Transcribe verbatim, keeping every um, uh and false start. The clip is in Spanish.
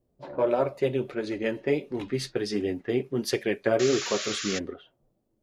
La escolar tiene un presidente, un vicepresidente, un secretario y cuatro miembros.